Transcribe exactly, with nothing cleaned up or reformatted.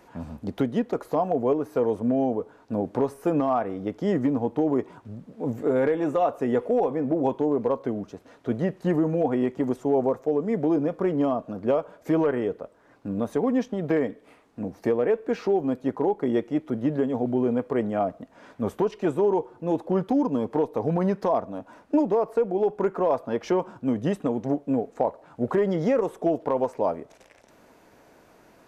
Угу. І тоді так само велися розмови ну, про сценарій, який він готовий, в реалізації якого він був готовий брати участь. Тоді ті вимоги, які висував Варфоломій, були неприйнятні для Філарета. На сьогоднішній день ну, Філарет пішов на ті кроки, які тоді для нього були неприйнятні. Ну, з точки зору ну, от культурної, просто гуманітарної, ну да, це було прекрасно, якщо ну, дійсно, от, ну, факт, в Україні є розкол в православ'ї.